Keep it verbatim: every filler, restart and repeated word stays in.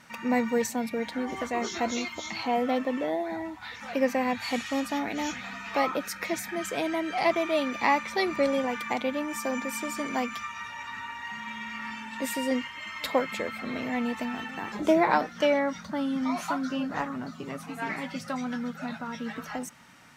my voice sounds weird to me because I have head because I have headphones on right now. But it's Christmas and I'm editing. I actually really like editing, so this isn't like this isn't torture for me or anything like that. They're out there playing some game. I don't know if you guys can see it. I just don't want to move my body because